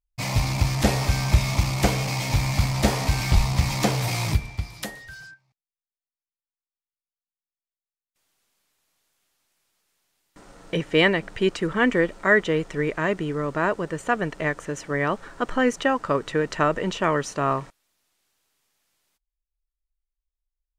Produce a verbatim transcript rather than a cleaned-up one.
A Fanuc P two hundred R J three I B robot with a seventh axis rail applies gel coat to a tub and shower stall.